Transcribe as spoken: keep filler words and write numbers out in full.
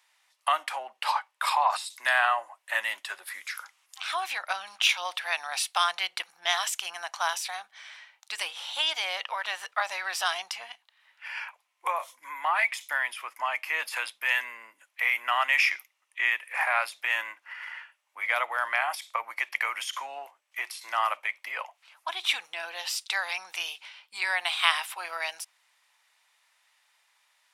untold t- costs now and into the future. How have your own children responded to masking in the classroom? Do they hate it, or do th- are they resigned to it? Well, my experience with my kids has been a non-issue. It has been, we got to wear a mask, but we get to go to school. It's not a big deal. What did you notice during the year and a half we were in